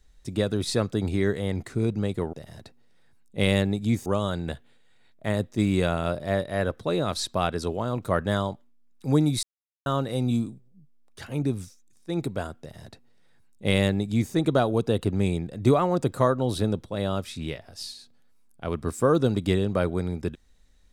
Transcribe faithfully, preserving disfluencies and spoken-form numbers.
together something here and could make a that. And you run at the uh, at, at a playoff spot as a wild card. Now, when you sit down and you kind of think about that, and you think about what that could mean, do I want the Cardinals in the playoffs? Yes. I would prefer them to get in by winning the